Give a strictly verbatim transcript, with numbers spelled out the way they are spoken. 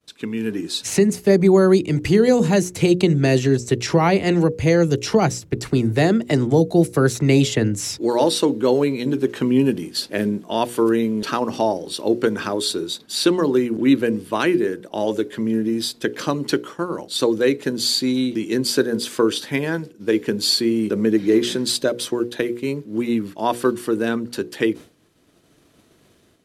communities. Since February, Imperial has taken measures to try and repair the trust between them and local First Nations. We're also going into the communities and offering town halls, open houses. Similarly, we've invited all the communities to come to Curl so they can see the incidents firsthand. They can see the mitigation steps we're taking. We've offered for them to take